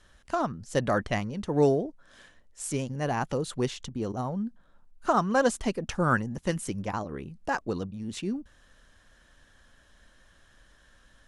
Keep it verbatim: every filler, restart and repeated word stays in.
"Come," said D'Artagnan to Raoul, seeing that Athos wished to be alone. "Come, let us take a turn in the fencing gallery. That will amuse you."